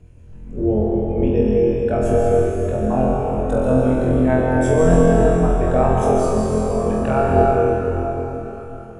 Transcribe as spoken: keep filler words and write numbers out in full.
我迷恋咖啡、caramel, tratando di terminare il sole, mantecao, salsiccia, le carne.